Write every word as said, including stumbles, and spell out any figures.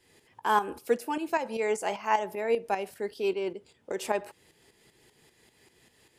Um, for twenty-five years, I had a very bifurcated or tripod